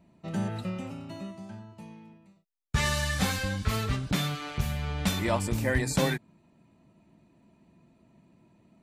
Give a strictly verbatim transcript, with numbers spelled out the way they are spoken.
We also carry assorted